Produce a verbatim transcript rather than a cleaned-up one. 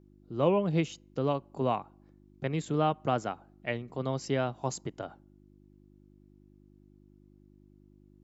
Lorong H Telok Kurau, Peninsula Plaza, and Concordia Hospital.